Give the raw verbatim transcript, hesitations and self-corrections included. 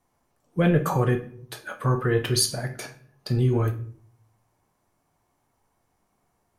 When accorded appropriate respect, the new